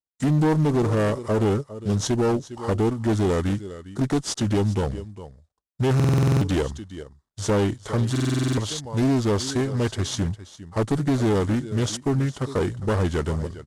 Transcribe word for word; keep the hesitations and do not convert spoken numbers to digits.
इन्दर नोगोरहा आरो मोनसेबाव हादोर गेजेरारि क्रिकेट स्टेडियाम दं, नेहरू स्टेडियाम, जाय थामजि मार्च नैरोजा से मायथाइसिम हादोर गेजेरारि मेचफोरनि थाखाय बाहायजादोंमोन।